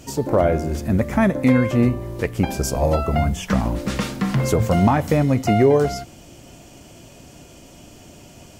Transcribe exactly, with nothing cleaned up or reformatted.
surprises, and the kind of energy that keeps us all going strong. So from my family to yours,